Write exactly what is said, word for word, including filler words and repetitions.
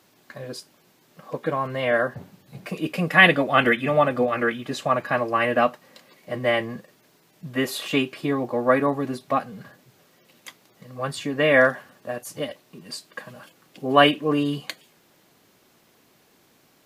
kind of just hook it on there. It can, it can kind of go under it. You don't want to go under it. You just want to kind of line it up, and then this shape here will go right over this button. And once you're there, that's it. You just kind of lightly